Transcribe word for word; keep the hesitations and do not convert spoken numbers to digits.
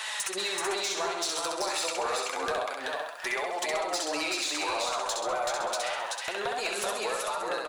The new race rings of the West were opened up, the old ones in the East were allowed to wear out, and many of them were abandoned.